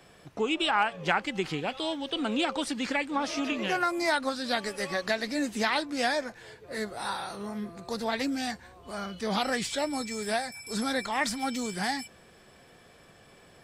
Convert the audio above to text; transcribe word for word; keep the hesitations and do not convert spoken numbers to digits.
कोई भी जाके देखेगा तो वो तो नंगी आंखों से दिख रहा है कि वहाँ शिवलिंग है। नंगी आंखों से जाके देखेगा, लेकिन इतिहास भी है। कोतवाली में त्योहार रजिस्टर मौजूद है, उसमें रिकॉर्ड्स मौजूद हैं।